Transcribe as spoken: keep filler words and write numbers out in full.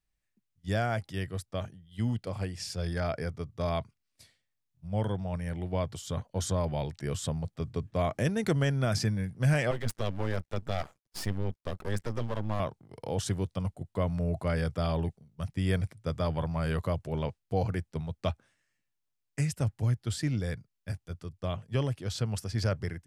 jääkiekosta Utahissa ja, ja tota, mormonien luvatussa osavaltiossa, mutta tota, ennen kuin mennään sinne, niin mehän ei oikeastaan voida tätä sivuuttaa. Ei tätä varmaan ole sivuttanut kukaan muukaan ja tää on ollut, mä tiedän, että tätä on varmaan joka puolella pohdittu, mutta ei sitä ole pohdittu silleen, että tota, jollakin olisi semmoista sisäpiirit